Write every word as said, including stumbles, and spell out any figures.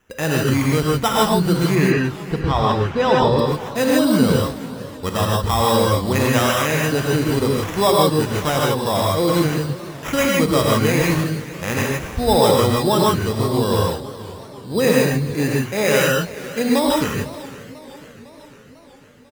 energy for thousands of years to power sailboats and windmills. Without the power of wind, our ancestors would have struggled to travel across oceans, trade with other nations, and explore the wonders of the world. Wind is air in motion.